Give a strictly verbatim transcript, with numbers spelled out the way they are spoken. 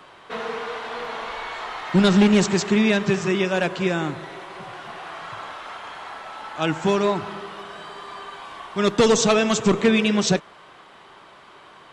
Unas líneas que escribí antes de llegar aquí a, al foro. Bueno, todos sabemos por qué vinimos aquí.